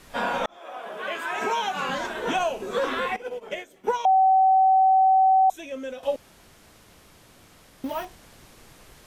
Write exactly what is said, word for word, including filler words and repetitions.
It's pro. Yo, it's pro. See him in the open. Like.